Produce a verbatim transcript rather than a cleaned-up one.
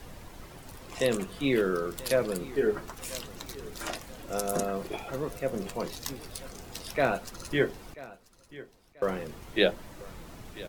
Tim here, Kevin here. Uh, I wrote Kevin twice. Scott here. Scott here. Brian. Yeah. Yeah.